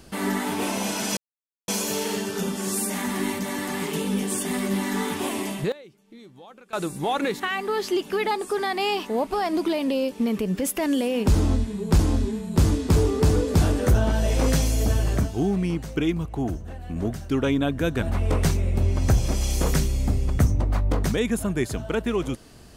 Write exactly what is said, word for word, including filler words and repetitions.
Water కాదు varnish. Hand wash liquid అనుకున్నానే. Oppo ఎందుకులేండి, నేను తినిపిస్తానులే. భూమి ప్రేమకు ముగ్ధుడైన గగన్. మేఘ సందేశం ప్రతిరోజు